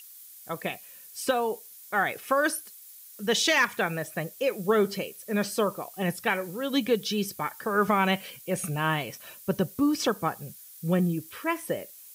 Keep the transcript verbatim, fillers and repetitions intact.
Okay. So, all right. First, the shaft on this thing, it rotates in a circle and it's got a really good G-spot curve on it. It's nice. But the booster button, when you press it,